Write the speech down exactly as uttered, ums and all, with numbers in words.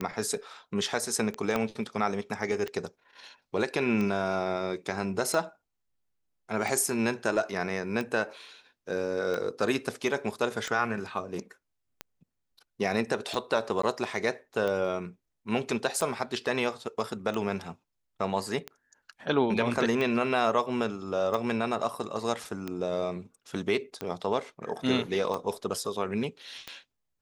ما احس مش حاسس ان الكليه ممكن تكون علمتني حاجه غير كده. ولكن آه، كهندسه انا بحس ان انت لا، يعني ان انت آه، طريقه تفكيرك مختلفه شويه عن اللي حواليك. يعني انت بتحط اعتبارات لحاجات آه، ممكن تحصل محدش تاني ياخد واخد باله منها. فاهم قصدي؟ حلو ده منطق. مخليني ان انا رغم ال... رغم ان انا الاخ الاصغر في ال... في البيت، يعتبر اختي امم ليا اخت بس اصغر مني.